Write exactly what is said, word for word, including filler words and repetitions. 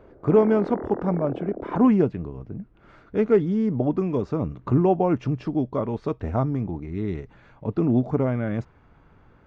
그러면서 포탄 반출이 바로 이어진 거거든요. 그러니까 이 모든 것은 글로벌 중추국가로서 대한민국이 어떤 우크라이나의